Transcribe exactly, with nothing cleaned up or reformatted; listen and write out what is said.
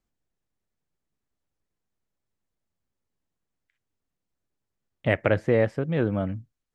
É pra ser essa mesmo, mano.